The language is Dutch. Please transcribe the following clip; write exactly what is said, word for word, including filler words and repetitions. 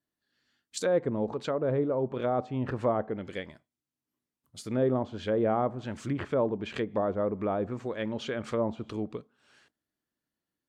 Sterker nog, het zou de hele operatie in gevaar kunnen brengen. Als de Nederlandse zeehavens en vliegvelden beschikbaar zouden blijven voor Engelse en Franse troepen,